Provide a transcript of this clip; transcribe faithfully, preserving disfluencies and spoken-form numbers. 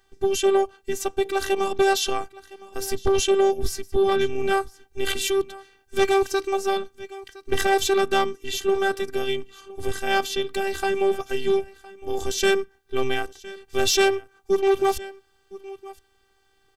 הסיפור שלו יספק לכם הרבה השראה. הסיפור שלו הוא סיפור על אמונה, נחישות וגם קצת מזל. בחייו של אדם יש לא מעט אתגרים, ובחייו של גיא חיימוב היו, ברוך השם, לא מעט, והשם הוא דמות מפתח.